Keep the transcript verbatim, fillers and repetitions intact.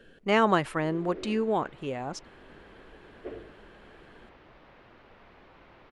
"Now, my friend, what do you want?" he asked.